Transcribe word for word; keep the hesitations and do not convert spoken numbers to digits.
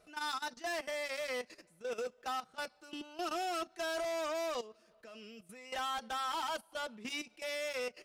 अपना जहेज़ का खत्म करो, कम ज्यादा सभी के